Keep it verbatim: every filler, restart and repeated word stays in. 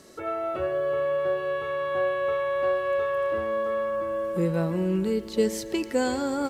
We've only just begun.